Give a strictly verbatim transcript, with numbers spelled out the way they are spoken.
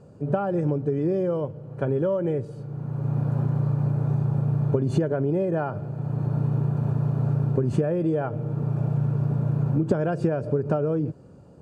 Orientales, Montevideo, Canelones, Policía Caminera, Policía Aérea. Muchas gracias por estar hoy.